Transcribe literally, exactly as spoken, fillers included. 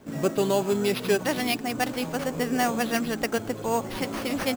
W betonowym mieście... Wrażenie jak najbardziej pozytywne. Uważam, że tego typu przedsięwzięcia